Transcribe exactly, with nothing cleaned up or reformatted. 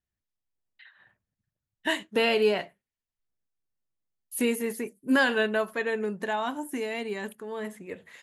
Debería, sí, sí, sí. No, no, no, pero en un trabajo sí deberías como decir.